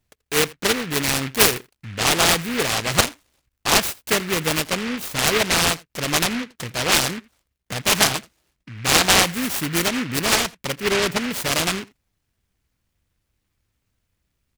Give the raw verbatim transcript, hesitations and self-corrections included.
April दिनाङ्के बालाजीरावः आश्चर्यजनकं सायमाक्रमणं कृतवान्। ततः बालाजी शिबिरं विना प्रतिरोधं शरणं